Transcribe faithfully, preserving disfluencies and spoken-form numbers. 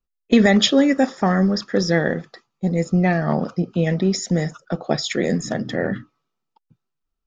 Eventually the farm was preserved and is now the Andy Smith Equestrian Center.